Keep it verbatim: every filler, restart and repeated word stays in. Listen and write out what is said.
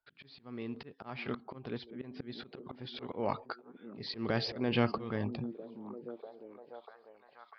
Successivamente, Ash racconta l'esperienza vissuta al professor Oak, che sembra esserne già al corrente.